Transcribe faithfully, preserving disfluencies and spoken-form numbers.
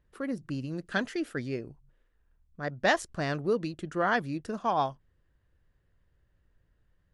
for it is beating the country for you. My best plan will be to drive you to the hall."